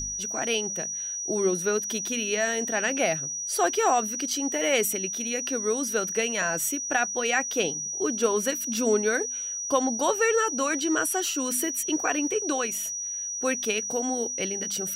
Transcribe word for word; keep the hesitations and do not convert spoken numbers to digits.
de quarenta. O Roosevelt que queria entrar na guerra. Só que óbvio que tinha interesse. Ele queria que o Roosevelt ganhasse para apoiar quem? O Joseph Júnior como governador de Massachusetts em quarenta e dois. Porque, como ele ainda tinha